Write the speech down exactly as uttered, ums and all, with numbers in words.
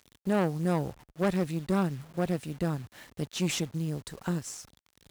No, no, what have you done? What have you done, that you should kneel to us?